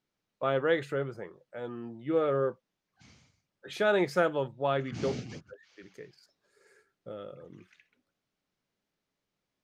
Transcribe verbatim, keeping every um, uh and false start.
by register everything, and you are a shining example of why we don't think that should be the case. Um,